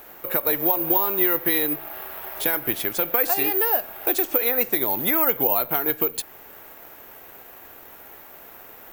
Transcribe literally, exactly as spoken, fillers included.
Cup, they've won one European Championship. So basically, oh, yeah, look. They're just putting anything on. Uruguay apparently put